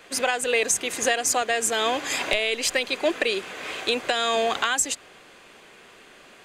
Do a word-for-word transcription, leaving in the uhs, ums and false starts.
Os brasileiros que fizeram a sua adesão, é, eles têm que cumprir. Então, a assistência